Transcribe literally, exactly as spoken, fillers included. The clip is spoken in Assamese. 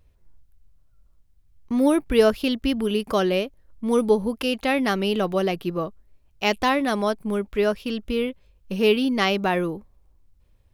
মোৰ প্ৰিয় শিল্পী বুলি ক'লে মোৰ বহুকেইটাৰ নামেই ল'ব লাগিব, এটাৰ নামত মোৰ প্ৰিয় শিল্পীৰ হেৰি নাই বাৰু